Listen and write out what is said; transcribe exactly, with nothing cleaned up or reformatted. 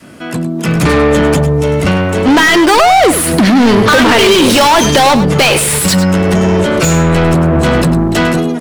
Mangoes! Until you're the best.